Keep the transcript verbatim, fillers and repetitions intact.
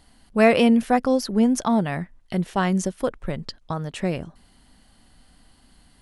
wherein Freckles wins honor and finds a footprint on the trail.